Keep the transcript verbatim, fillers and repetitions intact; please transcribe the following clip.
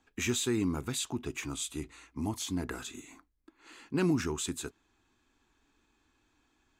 že se jim ve skutečnosti moc nedaří. Nemůžou sice